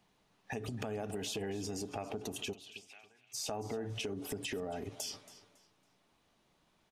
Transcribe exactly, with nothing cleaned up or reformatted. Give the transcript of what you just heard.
Heckled by adversaries as a puppet of Joseph Stalin, Salberg joked that you're right.